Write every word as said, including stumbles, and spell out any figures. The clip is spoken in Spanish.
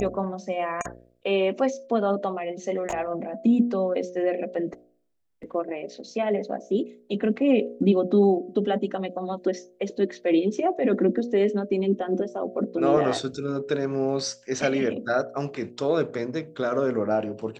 yo como sea, eh, pues puedo tomar el celular un ratito, este, de repente con redes sociales o así. Y creo que, digo, tú, tú platícame cómo tú es, es tu experiencia, pero creo que ustedes no tienen tanto esa No, oportunidad. nosotros no tenemos esa libertad, aunque todo depende, claro, del horario, porque